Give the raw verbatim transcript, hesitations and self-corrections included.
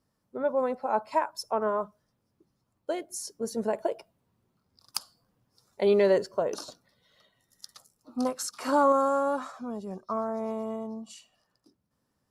Remember when we put our caps on our lids, listen for that click, and you know that it's closed. Next color, I'm going to do an orange.